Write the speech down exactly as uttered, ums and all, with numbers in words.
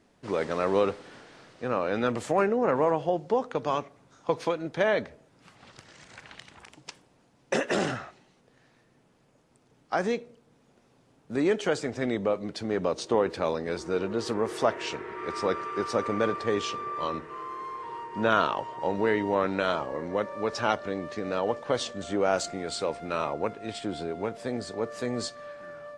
Like, and I wrote, you know, and then before I knew it, I wrote a whole book about hook, foot, and peg. I think the interesting thing about, to me about storytelling is that it is a reflection. It's like, it's like a meditation on now, on where you are now, and what, what's happening to you now, what questions are you asking yourself now, what issues, what things, what things